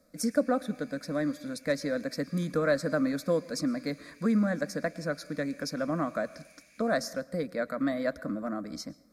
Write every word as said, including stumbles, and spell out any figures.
Et siis ka plaksutatakse vaimustusest käsi, öeldakse, et nii tore, seda me just ootasimegi. Või mõeldakse, et äkki saaks kuidagi ikka selle vanaga, et tore strateegia, aga me jätkame vanaviisi.